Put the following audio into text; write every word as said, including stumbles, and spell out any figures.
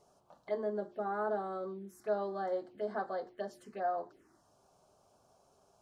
And then the bottoms go like, they have like this to go